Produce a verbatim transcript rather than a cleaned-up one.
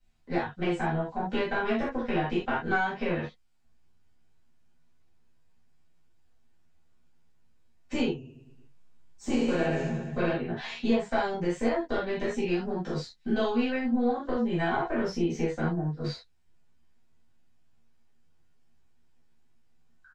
Ya, me sanó completamente porque la tipa nada que ver. Sí, sí, fue la misma, fue la misma. Y hasta donde sé, actualmente siguen juntos. No viven juntos ni nada, pero sí, sí están juntos.